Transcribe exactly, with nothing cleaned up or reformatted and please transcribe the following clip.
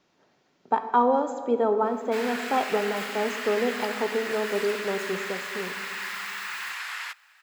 But I'll be the one standing aside when my friends don't need and hoping nobody notices me.